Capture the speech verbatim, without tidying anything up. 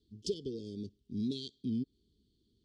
double M, matte.